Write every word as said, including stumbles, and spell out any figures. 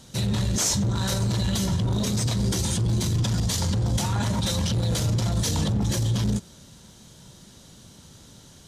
And I smile and it wants to be free. I don't care about the